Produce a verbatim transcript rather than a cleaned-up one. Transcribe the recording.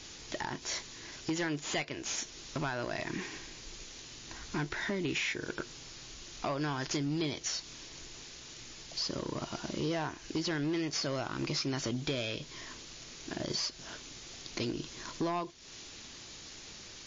that. These are in seconds, by the way. I'm pretty sure. Oh, no, it's in minutes. So, uh, yeah, these are in minutes, so uh, I'm guessing that's a day. As thingy. Log